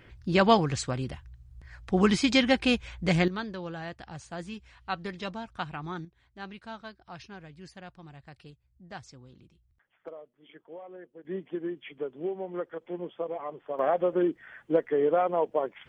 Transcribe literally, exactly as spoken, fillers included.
یو ولسوالي ده. په ولسی جرګه کې د هلمند ولایت اساسي عبدالجبار قهرمان د امریکا غږ آشنا رادیو سره په مرکه کې داسې ویلي دي. ستراتیژیک والی په دې کې دی چې د دوه مملکتونو سره هم سرحد دی، لکه ایران او پاکستان.